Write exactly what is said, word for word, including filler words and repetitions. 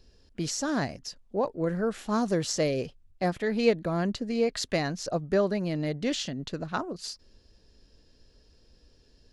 Besides, what would her father say after he had gone to the expense of building an addition to the house?